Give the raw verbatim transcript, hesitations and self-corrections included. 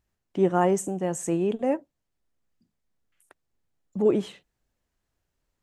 die Reisen der Seele, wo ich